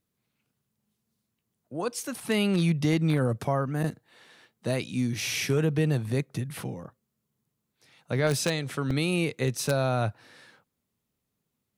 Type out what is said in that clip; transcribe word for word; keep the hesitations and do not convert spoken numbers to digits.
What's the thing you did in your apartment that you should have been evicted for? Like I was saying, for me, it's uh,